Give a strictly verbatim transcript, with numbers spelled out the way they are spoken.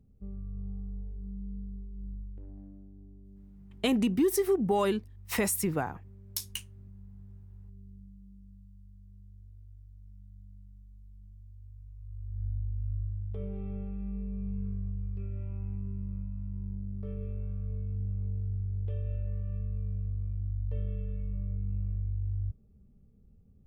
and the Beautiful Boil Festival.